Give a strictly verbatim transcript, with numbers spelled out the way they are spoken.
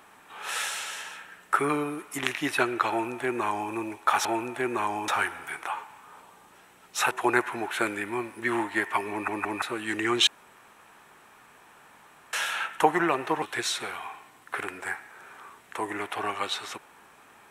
그 일기장 가운데 나오는 가운데 나온 사입니다. 보네프 목사님은 미국에 방문하면서 유니온 독일 난도로 됐어요. 그런데 독일로 돌아가셔서